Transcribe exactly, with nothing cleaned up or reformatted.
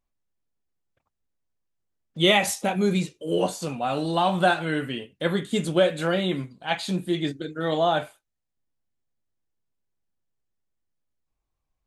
Yes, that movie's awesome. I love that movie. Every kid's wet dream. Action figures, but in real life.